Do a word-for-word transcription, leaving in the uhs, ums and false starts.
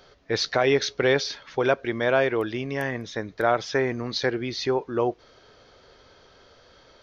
Sky Express fue la primera aerolínea en centrarse en un servicio low cost.